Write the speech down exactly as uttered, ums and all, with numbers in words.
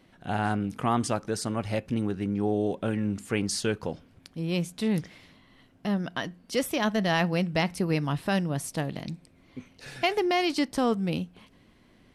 um, crimes like this are not happening within your own friend circle. Yes, true. Um, just the other day, I went back to where my phone was stolen, and the manager told me,